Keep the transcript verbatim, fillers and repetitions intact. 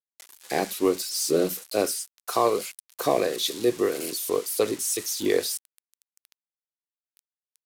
Atwood served as college, college librarian for thirty-six years.